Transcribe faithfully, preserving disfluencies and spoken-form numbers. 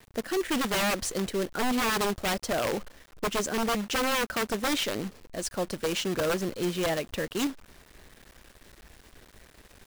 the country develops into an undulating plateau, which is under general cultivation, as cultivation goes in Asiatic Turkey.